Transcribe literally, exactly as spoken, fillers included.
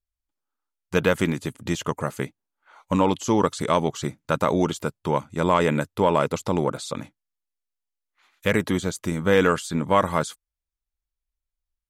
The Definitive Discography on ollut suureksi avuksi tätä uudistettua ja laajennettua laitosta luodessani. Erityisesti Wailorsin varhais